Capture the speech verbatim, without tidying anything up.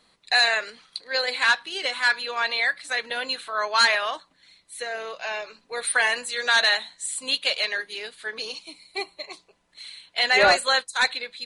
um, really happy to have you on air because I've known you for a while. So um, we're friends. You're not a sneaker interview for me. And I yeah. always love talking to people